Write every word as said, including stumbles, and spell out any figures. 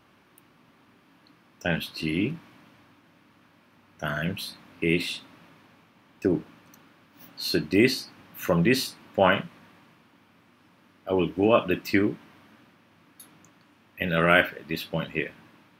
times G times H two. So this, from this point, I will go up the tube and arrive at this point here.